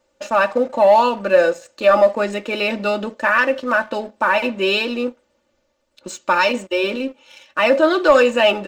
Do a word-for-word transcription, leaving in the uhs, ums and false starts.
falar com cobras, que é uma coisa que ele herdou do cara que matou o pai dele, os pais dele. Aí eu tô no dois ainda,